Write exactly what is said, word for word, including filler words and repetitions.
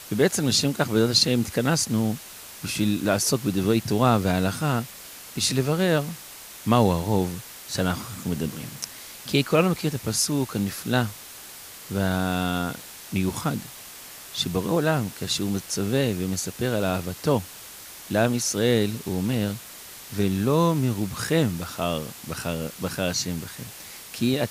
ובעצם לשם כך בעזרת השם התכנסנו בשביל לעסוק בדברי תורה וההלכה, בשביל לברר מהו הרוב שאנחנו מדברים. כי כולנו מכיר את הפסוק הנפלא והמיוחד, שבורא עולם, כאשר הוא מצווה ומספר על אהבתו לעם ישראל, הוא אומר, ולא מרובכם בחר, בחר, בחר השם בכם. כי